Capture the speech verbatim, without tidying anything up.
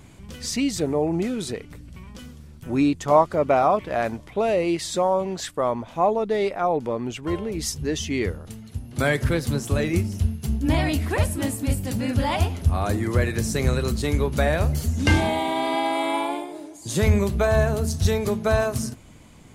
seasonal music. We talk about and play songs from holiday albums released this year. Merry Christmas, ladies. Merry Christmas, Mister Bublé. Are you ready to sing a little Jingle Bells? Yes. Jingle bells, jingle bells.